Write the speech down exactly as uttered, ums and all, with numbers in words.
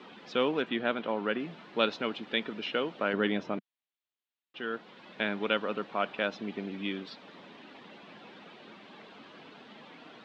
So if you haven't already, let us know what you think of the show by rating us on Stitcher and whatever other podcast medium you use.